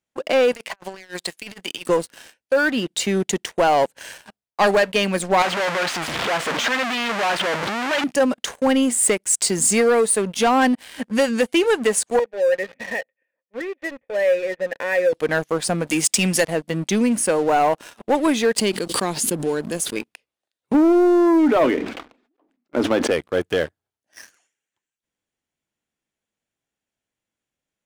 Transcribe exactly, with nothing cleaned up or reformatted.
A, the Cavaliers defeated the Eagles thirty-two to twelve. Our web game was Roswell versus Blessed Trinity. Roswell blanked them twenty-six to zero. So, John, the, the theme of this scoreboard is that region play is an eye-opener for some of these teams that have been doing so well. What was your take across the board this week? Ooh, doggy. That's my take right there.